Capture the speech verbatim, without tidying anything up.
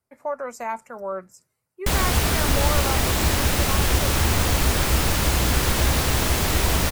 Reporters afterwards, you guys care more about